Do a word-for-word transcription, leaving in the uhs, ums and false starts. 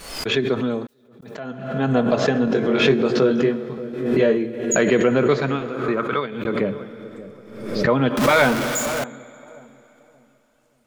proyectos nuevos. Me, están, me andan paseando entre proyectos todo el tiempo y hay, hay que aprender cosas nuevas, pero bueno, es lo que hay. Si a uno pagan,